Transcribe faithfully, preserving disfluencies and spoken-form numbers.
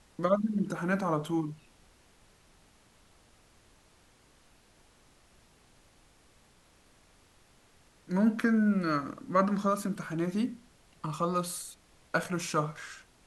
بعد الامتحانات على طول. ممكن آه، بعد ما اخلص امتحاناتي، هخلص اخر الشهر.